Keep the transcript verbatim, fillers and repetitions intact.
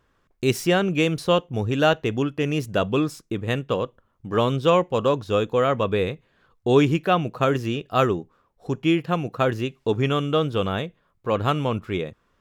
Asian গেমছত মহিলা table tennis doubles ইভেণ্টত ব্ৰঞ্জৰ পদক জয় কৰাৰ বাবে ঐহিকা মুখাৰ্জী আৰু সুতীৰ্থা মুখাৰ্জীক অভিনন্দন জনায় প্ৰধানমন্ত্ৰীয়ে